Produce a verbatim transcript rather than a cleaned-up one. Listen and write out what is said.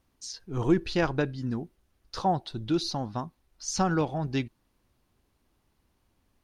rue Pierre Babineau, trente, deux cent vingt, Saint-Laurent-d'Aigouan